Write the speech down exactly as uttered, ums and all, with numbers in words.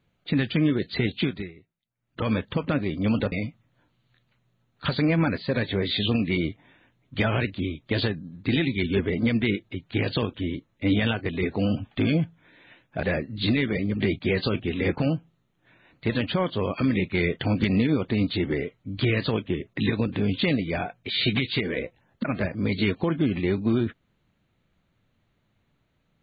진짜 중요해 제주대 도매 톱다게 녀모다네 가성에만 세라지와 시송디 야가르기 계속 딜리게 예배 냠데 계속이 연락을 내공 돼 아다 지네베 냠데 계속이 내공 대전 초조 아메리게 통기 뉴욕 된 집에 계속이 내공 된 전이야 시기체에 땅다 매제 고르기 내고